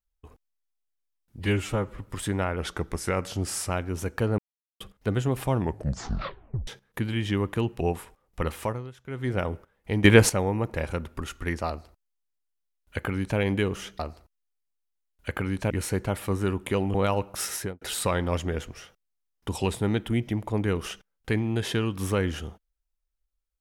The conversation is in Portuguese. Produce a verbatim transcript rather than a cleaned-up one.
Deus vai proporcionar as capacidades necessárias a cada momento, da mesma forma como que dirigiu aquele povo para fora da escravidão em direção a uma terra de prosperidade. Acreditar em Deus, acreditar e aceitar fazer o que Ele não é algo que se centre só em nós mesmos. Do relacionamento íntimo com Deus tem de nascer o desejo